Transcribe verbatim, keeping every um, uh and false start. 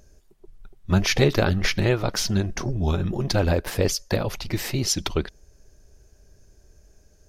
Man stellte einen schnell wachsenden Tumor im Unterleib fest, der auf die Gefäße drückte.